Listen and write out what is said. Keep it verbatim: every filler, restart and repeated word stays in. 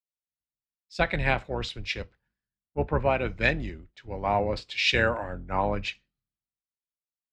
Second half horsemanship will provide a venue to allow us to share our knowledge